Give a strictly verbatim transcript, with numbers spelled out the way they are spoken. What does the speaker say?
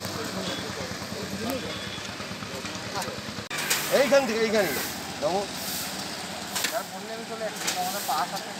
এইখান থেকে এইখানে